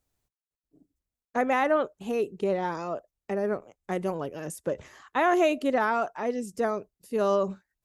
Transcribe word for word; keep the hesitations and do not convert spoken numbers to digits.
I mean, I don't hate Get Out, and I don't I don't like Us, but I don't hate Get Out. I just don't feel